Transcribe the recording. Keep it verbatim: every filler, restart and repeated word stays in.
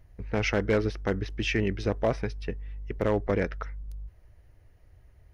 наша обязанность по обеспечению безопасности и правопорядка.